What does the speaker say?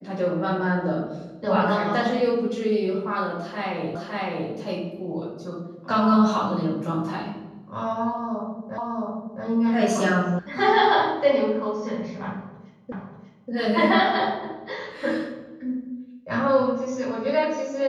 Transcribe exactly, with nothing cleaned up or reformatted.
它就慢慢地化开，但是又不至于化得太太太过，就刚刚好的那种状态。那应该太很好吃。香了。在流口水了是吧？对对对。嗯，然后就是我觉得其实